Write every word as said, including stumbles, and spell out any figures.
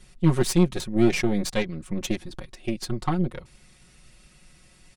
You've received a reassuring statement from Chief Inspector Heat some time ago.